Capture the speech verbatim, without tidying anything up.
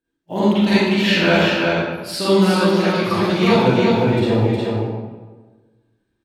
On tutaj pisze, że są nawet takie kochanie, powiedział, powiedział.